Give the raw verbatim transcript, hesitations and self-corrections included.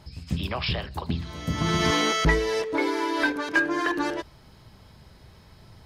y no ser comido.